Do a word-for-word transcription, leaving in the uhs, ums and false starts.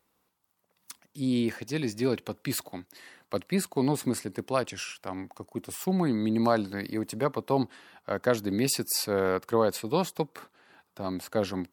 и хотели сделать подписку. Подписку, ну, в смысле, ты платишь там какую-то сумму минимальную, и у тебя потом каждый месяц открывается доступ, там, скажем,